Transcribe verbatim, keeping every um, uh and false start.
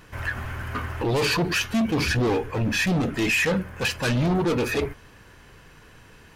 La substitució en si mateixa està lliure d'efecte.